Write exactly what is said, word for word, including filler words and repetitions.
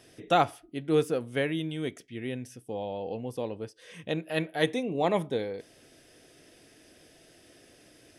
tough. It was a very new experience for almost all of us. And and I think one of the